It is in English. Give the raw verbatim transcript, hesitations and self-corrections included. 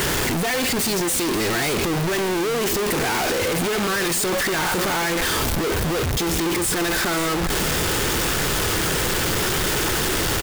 very confusing statement, right? But when you really think about it, if your mind is so preoccupied with what you think is going to come,